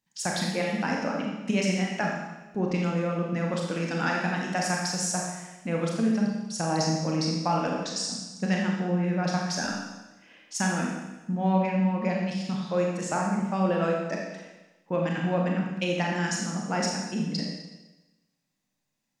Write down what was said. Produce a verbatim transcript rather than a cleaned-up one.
saksan kielen taitoa, niin tiesin, että Putin oli ollut Neuvostoliiton aikana Itä-Saksassa Neuvostoliiton salaisen poliisin palveluksessa, joten hän puhui hyvää saksaa. Sanoin, morgen, morgen, nicht noch heute sagen faule Leute. Huomenna, huomenna, ei tänään sanovat laiskat ihmiset.